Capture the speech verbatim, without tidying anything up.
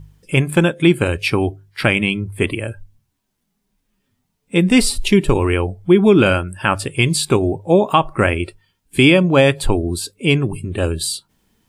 Infinitely Virtual Training Video. In this tutorial, we will learn how to install or upgrade VMware tools in Windows.